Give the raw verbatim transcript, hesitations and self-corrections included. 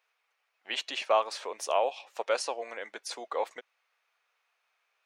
Wichtig war es für uns auch, Verbesserungen in Bezug auf